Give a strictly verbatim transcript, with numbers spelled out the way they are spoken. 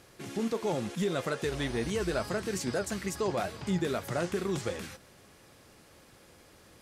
punto com y en la Frater Librería de la Frater Ciudad San Cristóbal y de la Frater Roosevelt.